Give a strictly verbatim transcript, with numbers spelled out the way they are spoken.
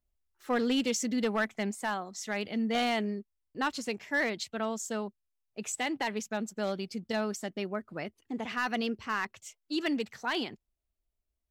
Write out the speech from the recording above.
for leaders to do the work themselves, right? And then not just encourage, but also extend that responsibility to those that they work with and that have an impact, even with clients.